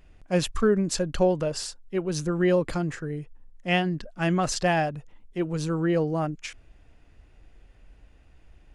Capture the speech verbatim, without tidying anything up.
As Prudence had told us, it was the real country, and, I must add, it was a real lunch.